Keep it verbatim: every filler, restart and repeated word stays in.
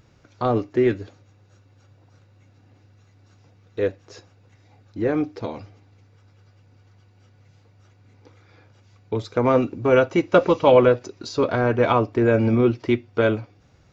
alltid ett jämnt tal. Och ska man börja titta på talet så är det alltid en multipel